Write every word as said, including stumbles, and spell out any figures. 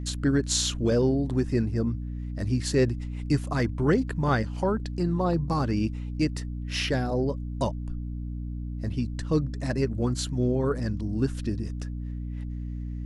spirit swelled within him, and he said, "If I break my heart in my body, it shall up." And he tugged at it once more and lifted it.